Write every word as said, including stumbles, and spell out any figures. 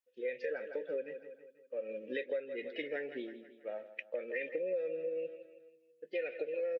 thì em sẽ làm tốt hơn đấy. Còn liên quan đến kinh doanh thì và còn em cũng um, tất nhiên là cũng